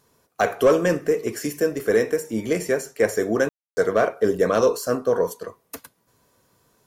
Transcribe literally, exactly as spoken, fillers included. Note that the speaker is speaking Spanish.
Actualmente existen diferentes iglesias que aseguran conservar el llamado Santo Rostro.